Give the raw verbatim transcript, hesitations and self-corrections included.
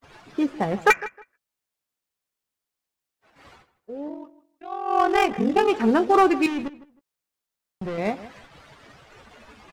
비슷해서 오전에 굉장히 장난꾸러기인데